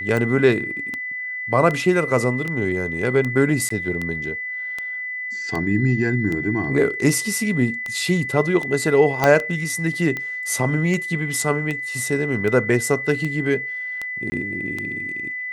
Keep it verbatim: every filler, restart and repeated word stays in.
Yani böyle bana bir şeyler kazandırmıyor yani. Ya ben böyle hissediyorum bence. Samimi gelmiyor değil mi abi? Ve eskisi gibi şey tadı yok. Mesela o hayat bilgisindeki samimiyet gibi bir samimiyet hissedemiyorum. Ya da Behzat'taki gibi eee,